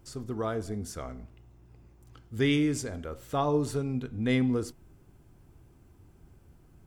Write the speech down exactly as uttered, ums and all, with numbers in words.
of the rising sun. These and a thousand nameless